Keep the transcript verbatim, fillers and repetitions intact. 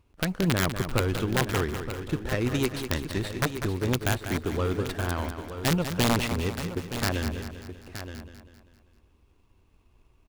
Franklin now proposed a lottery to pay the expenses of building a battery below the tower and of furnishing it with cannon.